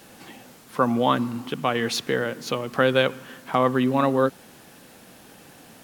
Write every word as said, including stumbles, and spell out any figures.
from one by your Spirit. So I pray that however you want to work,